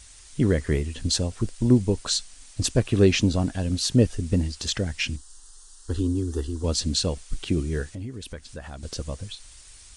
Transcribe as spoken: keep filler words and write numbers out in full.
He recreated himself with blue books, and speculations on Adam Smith had been his distraction. But he knew that he was himself peculiar, and he respected the habits of others.